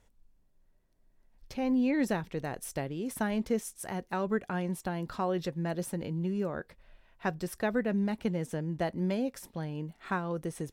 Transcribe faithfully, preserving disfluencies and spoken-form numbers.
Ten years after that study, scientists at Albert Einstein College of Medicine in New York have discovered a mechanism that may explain how this is